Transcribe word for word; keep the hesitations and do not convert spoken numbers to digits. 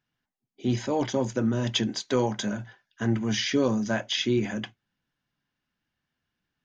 He thought of the merchant's daughter, and was sure that she had